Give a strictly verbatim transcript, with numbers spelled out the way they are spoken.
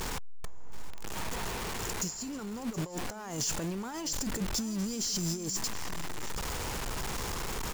Ты сильно много болтаешь, понимаешь ты, какие вещи есть?